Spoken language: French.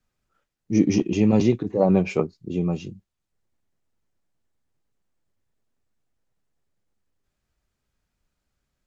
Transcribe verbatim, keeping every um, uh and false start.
J- j- J'imagine que c'est la même chose, j'imagine.